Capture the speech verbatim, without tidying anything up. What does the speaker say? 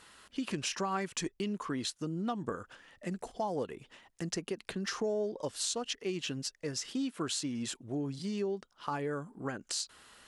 He can strive to increase the number and quality and to get control of such agents as he foresees will yield higher rents.